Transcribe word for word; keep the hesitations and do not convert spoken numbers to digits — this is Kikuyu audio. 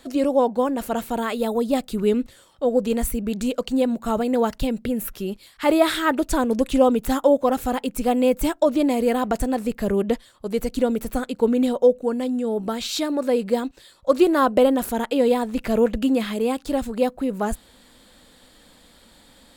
Uthie rugongo na barabara ya Waiyaki uguthie na C B D ukinye mukawa-ini wa Kempinski haria handu ta nuthu kilomita ukora bara itiganete uthie na ria Rabata na Thika Road uthiete kilomita ta ikumi niho ukuona nyumba cia muthaiga uthie na mbere na bara iyo ya Thika Road nginya haria kirabu gia Quivers